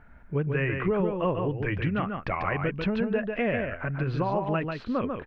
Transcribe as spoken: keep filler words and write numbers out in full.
When they grow old, they do not die, but turn into air and dissolve like smoke.